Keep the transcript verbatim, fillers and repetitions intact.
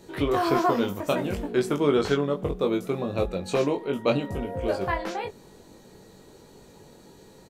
Closet no, con el baño. Este podría ser un apartamento en Manhattan, solo el baño con el closet. Totalmente.